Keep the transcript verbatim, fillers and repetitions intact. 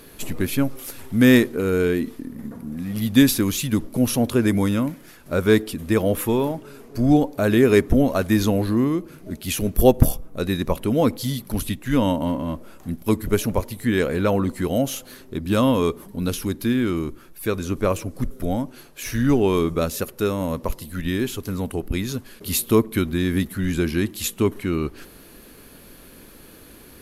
stupéfiants. Mais euh, l'idée, c'est aussi de concentrer des moyens avec des renforts pour aller répondre à des enjeux qui sont propres à des départements et qui constituent un, un, une préoccupation particulière. Et là, en l'occurrence, eh bien, euh, on a souhaité euh, faire des opérations coup de poing sur euh, bah, certains particuliers, certaines entreprises qui stockent des véhicules usagés, qui stockent... Euh,